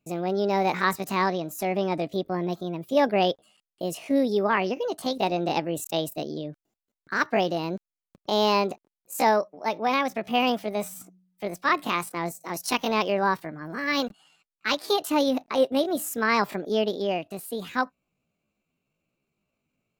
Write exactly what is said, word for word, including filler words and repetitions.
And when you know that hospitality and serving other people and making them feel great is who you are, you're going to take that into every space that you operate in. And so, like, when I was preparing for this for this podcast, and I was I was checking out your law firm online, I can't tell you, it made me smile from ear to ear to see how